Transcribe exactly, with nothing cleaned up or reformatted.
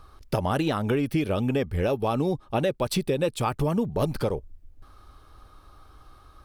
તમારી આંગળીથી રંગને ભેળવવાનું અને પછી તેને ચાટવાનું બંધ કરો.